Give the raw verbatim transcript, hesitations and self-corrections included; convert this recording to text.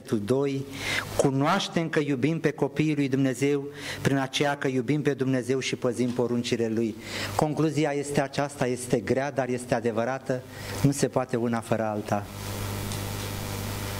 doi. Cunoaștem că iubim pe copiii lui Dumnezeu prin aceea că iubim pe Dumnezeu și păzim poruncile Lui. Concluzia este aceasta, este grea, dar este adevărată, nu se poate una fără alta.